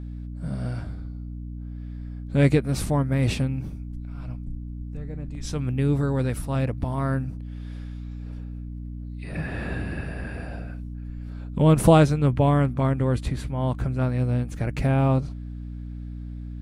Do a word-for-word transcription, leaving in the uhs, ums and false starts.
Uh, so they get this formation. I don't. They're gonna do some maneuver where they fly at a barn. Yeah. The one flies in the barn. The barn door is too small. Comes out the other end. It's got a cow.